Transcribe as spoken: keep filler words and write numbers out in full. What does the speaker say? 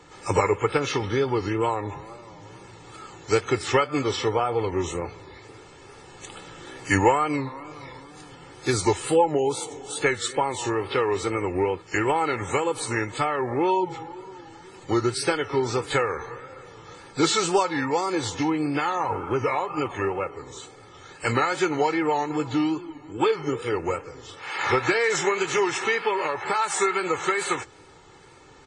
about a potential deal with Iran that could threaten the survival of Israel. Iran is the foremost state sponsor of terrorism in the world. Iran envelops the entire world with its tentacles of terror. This is what Iran is doing now without nuclear weapons. Imagine what Iran would do with nuclear weapons. The days when the Jewish people are passive in the face of